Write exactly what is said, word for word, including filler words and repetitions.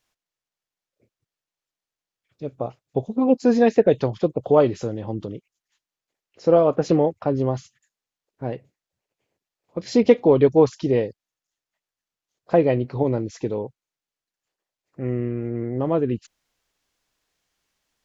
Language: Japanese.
やっぱ、母国語通じない世界ってちょっと怖いですよね、本当に。それは私も感じます。はい。私結構旅行好きで、海外に行く方なんですけど、うーん、今までで